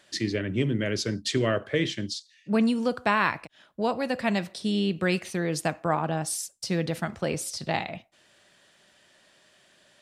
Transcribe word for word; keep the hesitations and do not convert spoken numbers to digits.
and in human medicine to our patients. When you look back, what were the kind of key breakthroughs that brought us to a different place today?